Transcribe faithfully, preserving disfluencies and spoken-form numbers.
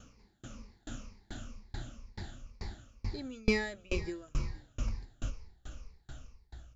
Ты меня обидела.